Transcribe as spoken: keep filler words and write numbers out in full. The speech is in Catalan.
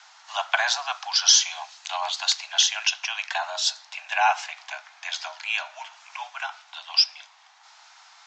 La presa de possessió de les destinacions adjudicades tindrà efecte des del dia u d'octubre de dos mil.